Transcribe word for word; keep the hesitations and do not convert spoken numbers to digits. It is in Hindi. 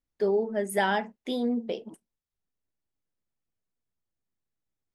दो हजार तीन पे।